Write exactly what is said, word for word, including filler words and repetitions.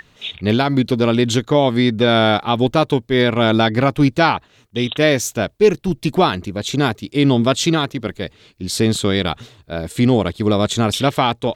nell'ambito della legge Covid ha votato per la gratuità dei test per tutti quanti, vaccinati e non vaccinati, perché il senso era eh, finora chi voleva vaccinarsi l'ha fatto,